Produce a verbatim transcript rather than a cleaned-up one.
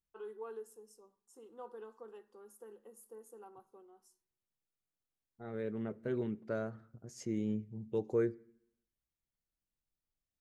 Pero igual es eso. Sí, no, pero es correcto. Este, este es el Amazonas. A ver, una pregunta así un poco